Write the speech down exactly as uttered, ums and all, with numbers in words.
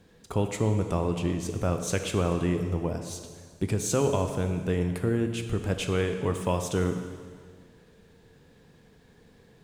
cultural mythologies about sexuality in the West, because so often they encourage, perpetuate, or foster